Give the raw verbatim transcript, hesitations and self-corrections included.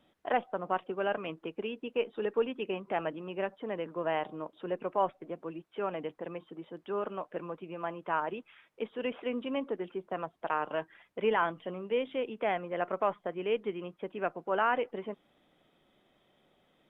Restano particolarmente critiche sulle politiche in tema di immigrazione del governo, sulle proposte di abolizione del permesso di soggiorno per motivi umanitari e sul restringimento del sistema SPRAR. Rilanciano invece i temi della proposta di legge di iniziativa popolare presentata